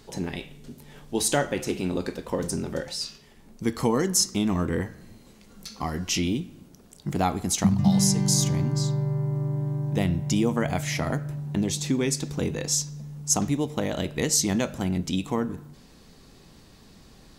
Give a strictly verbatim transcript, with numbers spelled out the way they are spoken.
tonight. We'll start by taking a look at the chords in the verse. The chords, in order, are G, and for that we can strum all six strings. Then D over F sharp, and there's two ways to play this. Some people play it like this, so you end up playing a D chord.